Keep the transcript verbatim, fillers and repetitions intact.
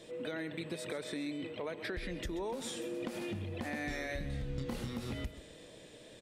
Going to be discussing electrician tools and